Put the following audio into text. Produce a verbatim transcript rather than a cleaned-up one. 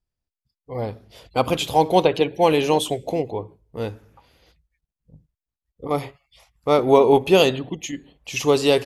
Ouais. Mais après, tu te rends compte à quel point les gens sont cons, quoi. Ouais. Ouais. Ouais, ou au pire, et du coup, tu, tu choisis